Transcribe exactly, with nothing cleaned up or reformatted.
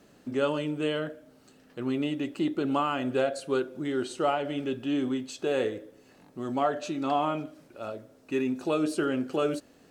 going there. And we need to keep in mind that's what we are striving to do each day. We're marching on, uh, getting closer and closer.